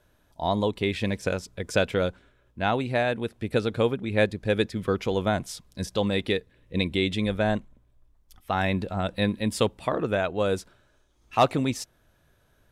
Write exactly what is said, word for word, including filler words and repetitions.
on location, et cetera. Now we had, with because of COVID, we had to pivot to virtual events and still make it an engaging event. Find uh, and and so part of that was, how can we